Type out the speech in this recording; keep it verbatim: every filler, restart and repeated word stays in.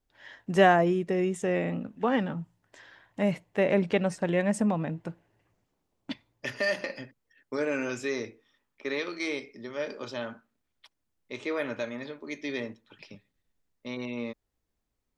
Ya ahí te dicen, bueno, este, el que nos salió en ese momento. Bueno, no sé. Creo que yo me, o sea, es que bueno, también es un poquito diferente porque